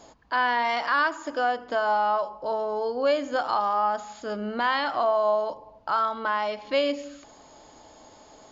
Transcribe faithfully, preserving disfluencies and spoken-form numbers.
I asked uh, with a smile on my face.